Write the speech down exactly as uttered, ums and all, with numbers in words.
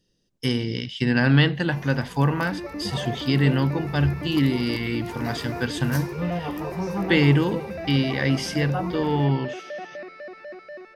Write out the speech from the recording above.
Eh, generalmente las plataformas se sugiere no compartir eh, información personal, pero eh, hay ciertos